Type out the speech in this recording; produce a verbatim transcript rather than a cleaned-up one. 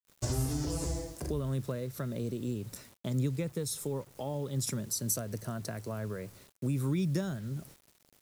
will only play from A to E. And you'll get this for all instruments inside the Kontakt library. We've redone